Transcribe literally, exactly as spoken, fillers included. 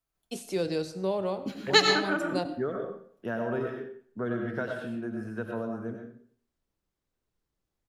istiyor diyorsun. Doğru. O zaman mantıklı. Diyor. Yani orayı böyle birkaç filmde, dizide falan izledim.